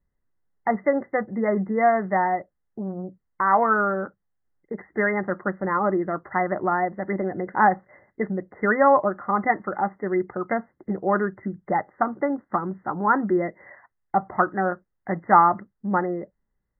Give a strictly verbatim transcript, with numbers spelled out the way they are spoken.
I think that the idea that our experience or personalities, our private lives, everything that makes us is material or content for us to repurpose in order to get something from someone, be it a partner, a job, money,